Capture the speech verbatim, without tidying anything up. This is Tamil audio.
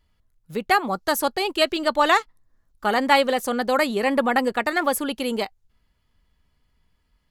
விட்டா மொத்த சொத்தையும் கேப்பீங்க போல. கலந்தாய்வுல சொன்னதோட இரண்டு மடங்கு கட்டணம் வசூலிக்கிறீங்க.